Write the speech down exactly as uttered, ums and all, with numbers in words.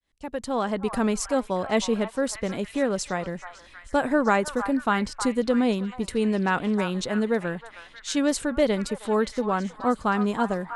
Capitola had become a skillful as she had first been a fearless rider, but her rides were confined to the domain between the mountain range and the river. She was forbidden to ford the one or climb the other.